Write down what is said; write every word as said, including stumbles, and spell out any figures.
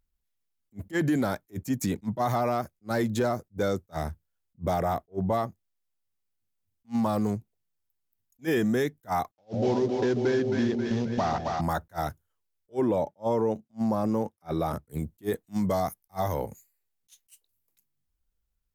nke dị n'etiti mpaghara Niger Delta bara ụba mmanụ, na-eme ka ọ bụrụ ebe dị mkpa maka ụlọ ọrụ mmanụ ala nke mba ahụ.